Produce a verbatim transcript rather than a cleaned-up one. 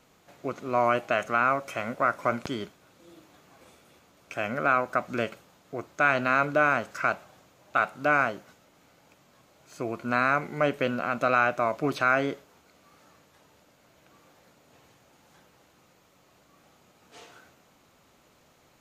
อุดรอยแตกร้าวแข็งกว่าคอนกรีตแข็งราวกับเหล็กอุดใต้น้ำได้ขัดตัดได้สูดน้ำไม่เป็นอันตรายต่อผู้ใช้